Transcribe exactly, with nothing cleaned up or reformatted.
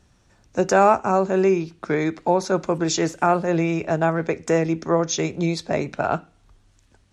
The Dar Al-Ahli Group also publishes Al-Ahli, an Arabic daily broadsheet newspaper.